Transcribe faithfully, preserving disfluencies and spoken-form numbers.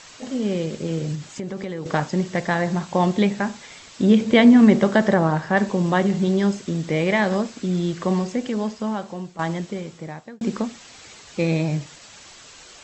Que, eh, siento que la educación está cada vez más compleja y este año me toca trabajar con varios niños integrados y como sé que vos sos acompañante terapéutico, eh,